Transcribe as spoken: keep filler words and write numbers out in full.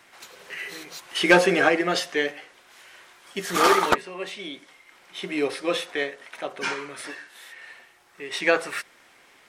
しがつに入りまして、いつもよりも忙しい日々を過ごしてきたと思います。しがつ